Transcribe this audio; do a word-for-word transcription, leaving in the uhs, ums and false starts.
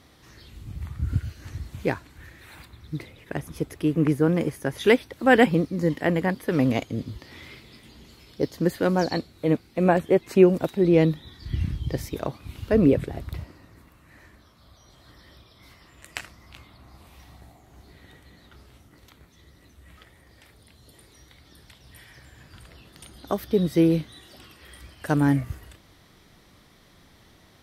Ja, und ich weiß nicht, jetzt gegen die Sonne ist das schlecht, aber da hinten sind eine ganze Menge Enten. Jetzt müssen wir mal an Emmas Erziehung appellieren, dass sie auch bei mir bleibt. Auf dem See kann man